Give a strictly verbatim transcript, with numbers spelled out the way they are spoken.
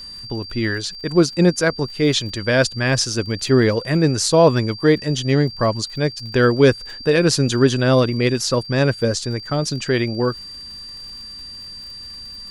appears, it was in its application to vast masses of material and in the solving of great engineering problems connected therewith that Edison's originality made itself manifest in the concentrating work